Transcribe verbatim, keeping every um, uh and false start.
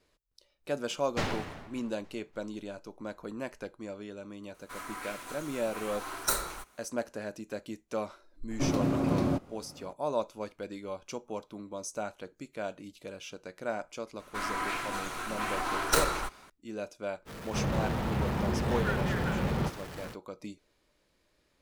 Kedves hallgatók, mindenképpen írjátok meg, hogy nektek mi a véleményetek a Picard premierről. Ezt megtehetitek itt a műsornak a posztja alatt, vagy pedig a csoportunkban Star Trek Picard, így keressetek rá, csatlakozzatok, ha még nem vagytok csak, illetve most már nyugodtan spoileresen is megoszthatjátok a ti